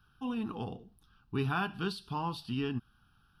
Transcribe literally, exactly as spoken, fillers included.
All in all, we had this past year